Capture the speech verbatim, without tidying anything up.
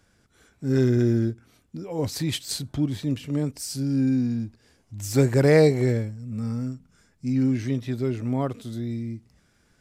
Uh, ou se isto se pura e simplesmente se desagrega, não é? E os vinte e dois mortos e